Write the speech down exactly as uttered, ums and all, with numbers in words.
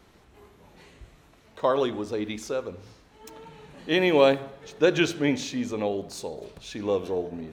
Carly was eighty-seven. Anyway, that just means she's an old soul. She loves old music.